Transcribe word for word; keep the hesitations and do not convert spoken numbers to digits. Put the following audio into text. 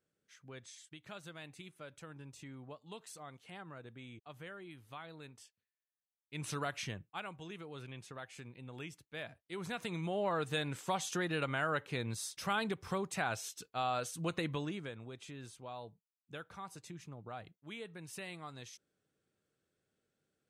which, because of Antifa, turned into what looks on camera to be a very violent insurrection. I don't believe it was an insurrection in the least bit. It was nothing more than frustrated Americans trying to protest uh, what they believe in, which is, well, their constitutional right. We had been saying on this